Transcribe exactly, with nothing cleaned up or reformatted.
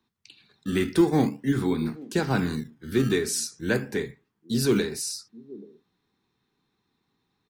Les torrents Uvone, Karami, Vedès, Latay, Isolès.